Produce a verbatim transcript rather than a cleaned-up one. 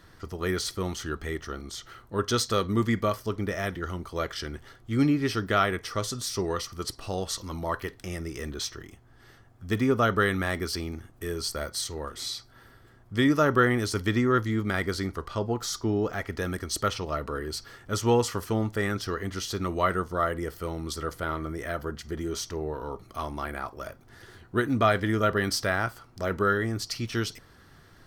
for the latest films for your patrons, or just a movie buff looking to add to your home collection, Unique is your guide, a trusted source with its pulse on the market and the industry. Video Librarian Magazine is that source. Video Librarian is a video review magazine for public, school, academic, and special libraries, as well as for film fans who are interested in a wider variety of films that are found in the average video store or online outlet. Written by Video Librarian staff, librarians, teachers,